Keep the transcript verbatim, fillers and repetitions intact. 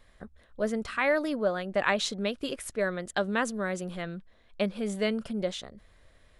was entirely willing that I should make the experiments of mesmerizing him in his then condition.